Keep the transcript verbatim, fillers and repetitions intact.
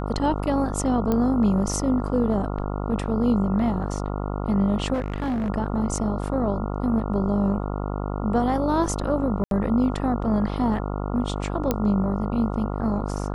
The top-gallant sail below me was soon clewed up, which relieved the mast, and in a short time I got my sail furled and went below. But I lost overboard a new tarpaulin hat, which troubled me more than anything else.